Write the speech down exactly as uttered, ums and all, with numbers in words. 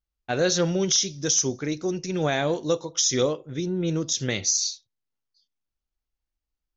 Gelades amb un xic de sucre i continueu la cocció vint minuts més.